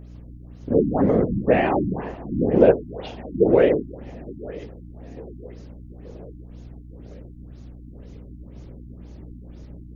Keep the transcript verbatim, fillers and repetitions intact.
down, lift, away.